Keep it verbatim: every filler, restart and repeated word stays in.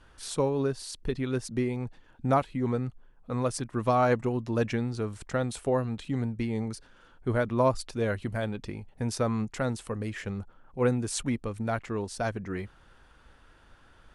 soulless, pitiless being, not human, unless it revived old legends of transformed human beings who had lost their humanity in some transformation or in the sweep of natural savagery.